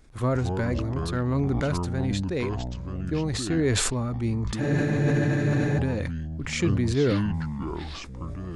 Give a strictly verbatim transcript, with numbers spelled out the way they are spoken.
Nevada's bag limits are among the best of any state, the only serious flaw being ten per day, which should be zero.